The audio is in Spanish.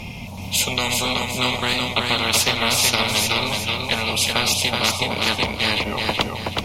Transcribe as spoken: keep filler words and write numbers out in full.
Su nombre, nombre aparece más a menudo en los casting bajo el invierno.